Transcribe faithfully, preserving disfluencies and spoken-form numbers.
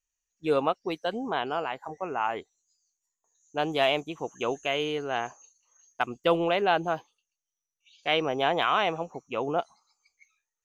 vừa mất uy tín mà nó lại không có lời. Nên giờ em chỉ phục vụ cây là tầm trung lấy lên thôi. Cây mà nhỏ nhỏ em không phục vụ nữa.